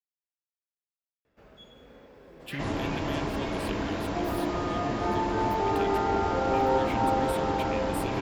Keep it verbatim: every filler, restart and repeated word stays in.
Chief in-demand focus areas with supporting the growth potential, operations research and decision